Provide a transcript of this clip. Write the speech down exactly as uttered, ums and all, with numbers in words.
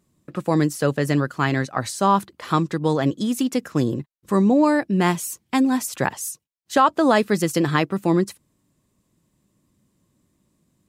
Performance sofas and recliners are soft, comfortable, and easy to clean for more mess and less stress. Shop the life-resistant high-performance